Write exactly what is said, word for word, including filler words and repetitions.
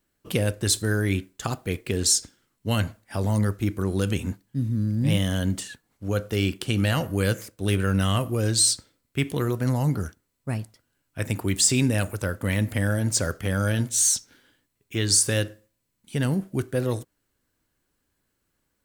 look at this very topic is, one, how long are people living? Mm-hmm. And what they came out with, believe it or not, was people are living longer. Right. I think we've seen that with our grandparents, our parents, is that, you know, with better